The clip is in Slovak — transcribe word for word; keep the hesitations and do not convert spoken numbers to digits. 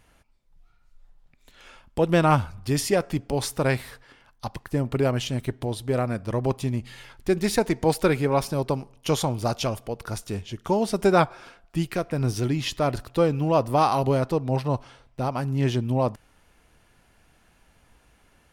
Poďme na desiatý postreh a k nemu pridám ešte nejaké pozbierané drobotiny. Ten desiatý postreh je vlastne o tom, čo som začal v podcaste. Že koho sa teda týka ten zlý štart, kto je nula dva, alebo ja to možno dám ani nie, že nula dva.